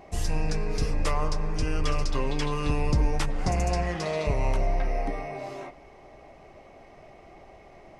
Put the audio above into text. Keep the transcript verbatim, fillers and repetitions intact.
Ben yine dalıyorum hala.